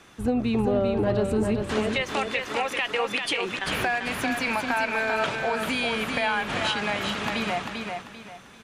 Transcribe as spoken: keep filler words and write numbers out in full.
Zâmbim, Zâmbim în această zi. Sunteți foarte frumos ca de obicei. Să ne simțim măcar o zi pe an și noi bine, bine, bine.